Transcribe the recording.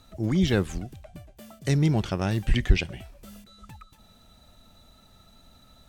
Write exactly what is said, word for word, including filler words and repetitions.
Oui, j'avoue, aimer mon travail plus que jamais.